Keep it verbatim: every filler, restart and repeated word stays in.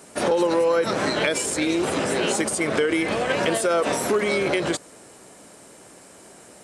Polaroid S C sixteen thirty. It's a pretty interesting